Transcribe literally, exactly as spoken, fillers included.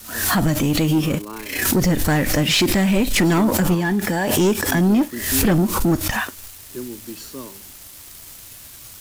हवा दे रही है। उधर पारदर्शिता है चुनाव अभियान का एक अन्य प्रमुख मुद्दा।